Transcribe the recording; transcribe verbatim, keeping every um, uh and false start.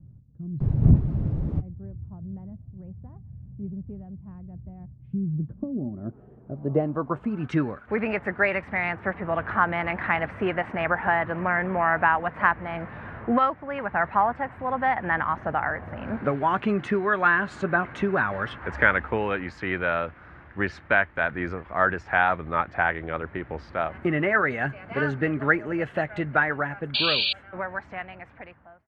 comes a group called Menace Racer. You can see them tagged up there. She's the co-owner of the Denver Graffiti Tour. We think it's a great experience for people to come in and kind of see this neighborhood and learn more about what's happening locally with our politics a little bit, and then also the art scene. The walking tour lasts about two hours. It's kind of cool that you see the respect that these artists have of not tagging other people's stuff. In an area that has been greatly affected by rapid growth. Where we're standing is pretty close.